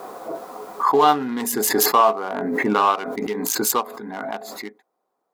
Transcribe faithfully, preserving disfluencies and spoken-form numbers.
Juan misses his father and Pilar begins to soften her attitude.